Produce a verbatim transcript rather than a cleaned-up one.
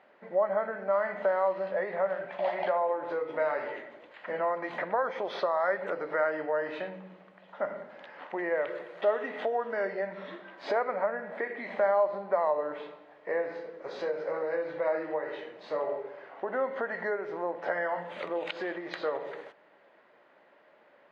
one hundred nine thousand eight hundred twenty dollars of value. And on the commercial side of the valuation, we have thirty-four million seven hundred fifty thousand dollars as assess, uh, as valuation. So we're doing pretty good as a little town, a little city. So